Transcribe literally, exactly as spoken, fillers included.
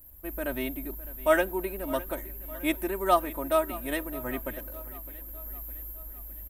பெற வேண்டியும் பழங்குடியின மக்கள் இத்திருவிழாவை கொண்டாடி இறைவனை வழிபட்டனர்.